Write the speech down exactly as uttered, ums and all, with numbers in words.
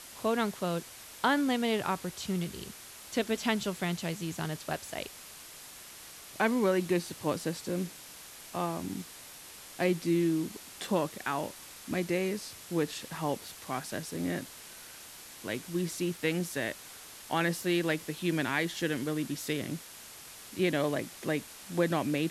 quote unquote, unlimited opportunity to potential franchisees on its website. I have a really good support system. Um, I do talk out my days, which helps processing it. Like, we see things that, honestly, like, the human eye shouldn't really be seeing. You know, like, like we're not made